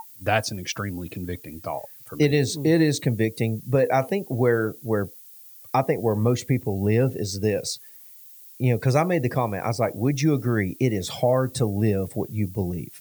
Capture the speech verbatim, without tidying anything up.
that's an extremely convicting thought for me. It is, it is convicting, but I think where, where, I think where most people live is this, you know, because I made the comment, I was like, would you agree it is hard to live what you believe?